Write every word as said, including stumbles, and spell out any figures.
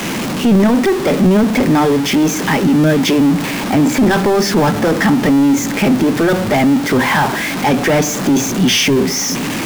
He noted that new technologies are emerging and Singapore's water companies can develop them to help address these issues.